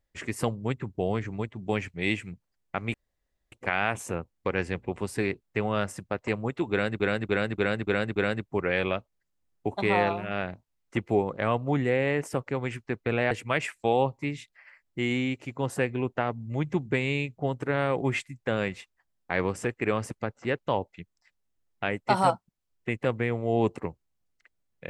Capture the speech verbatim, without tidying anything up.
Os que são muito bons, muito bons mesmo. A Mikasa, por exemplo, você tem uma simpatia muito grande, grande, grande, grande, grande, grande por ela, porque Aham. ela, tipo, é uma mulher, só que ao mesmo tempo ela é as mais fortes e que consegue lutar muito bem contra os titãs. Aí você cria uma simpatia top. Aí tem, tam- Aham. tem também um outro.